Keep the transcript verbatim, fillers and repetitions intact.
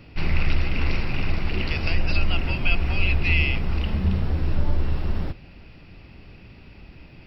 Και θα ήθελα να πω με απόλυτη